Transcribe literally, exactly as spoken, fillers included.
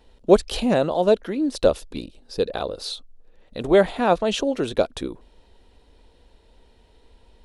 "What can all that green stuff be?" said Alice. "And where have my shoulders got to?"